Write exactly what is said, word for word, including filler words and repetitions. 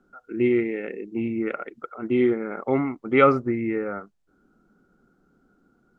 ليه ليه ليه ام ليه قصدي